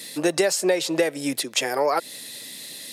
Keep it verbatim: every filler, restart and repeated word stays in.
the Destination Devy YouTube channel. I